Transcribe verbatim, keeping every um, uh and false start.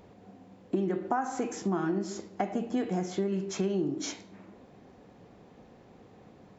In the past six months, attitude has really changed.